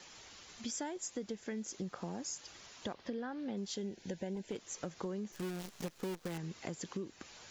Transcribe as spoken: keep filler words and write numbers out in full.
Besides the difference in cost, Doctor Lam mentioned the benefits of going through the program as a group.